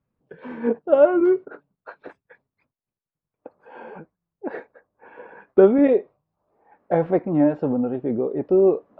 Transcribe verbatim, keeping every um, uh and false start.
Aduh. Tapi efeknya sebenarnya Vigo itu